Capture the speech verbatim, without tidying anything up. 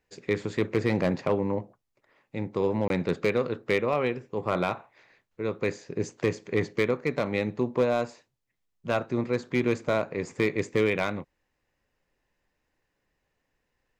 eso siempre se engancha a uno en todo momento. Espero, espero, a ver, ojalá, pero pues este, es- espero que también tú puedas darte un respiro esta, este, este verano.